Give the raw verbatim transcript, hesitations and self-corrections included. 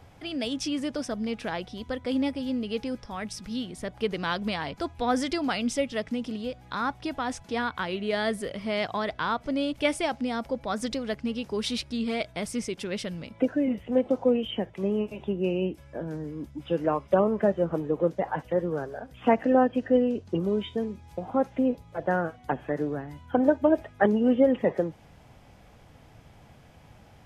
नई चीजें तो सबने ट्राई की, पर कहीं ना कहीं नेगेटिव थॉट्स भी सबके दिमाग में आए। तो पॉजिटिव माइंडसेट रखने के लिए आपके पास क्या आइडियाज है और आपने कैसे अपने आप को पॉजिटिव रखने की कोशिश की है ऐसी सिचुएशन में? देखो, इसमें तो कोई शक नहीं है कि ये जो लॉकडाउन का जो हम लोगों पे असर हुआ ना, साइकोलॉजिकल इमोशनल बहुत ही ज्यादा असर हुआ है। हम लोग बहुत अनयूजुअल